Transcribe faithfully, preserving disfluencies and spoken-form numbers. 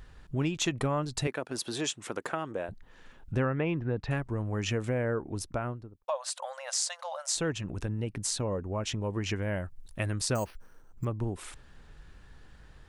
When each had gone to take up his position for the combat, there remained in the taproom where Javert was bound to the post only a single insurgent with a naked sword watching over Javert, and himself, Mabeuf.